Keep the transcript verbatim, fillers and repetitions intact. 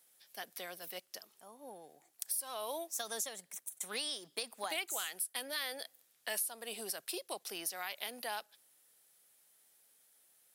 that they're the victim. Oh. So... So those are three big ones. Big ones. And then, as somebody who's a people pleaser, I end up